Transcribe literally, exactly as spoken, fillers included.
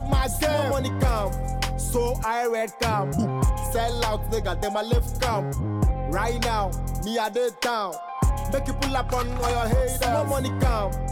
myself. Money come, so I red come. Sell out, nigga, then my left come. Right now, me at the town. Make you pull up on all your haters. More money come.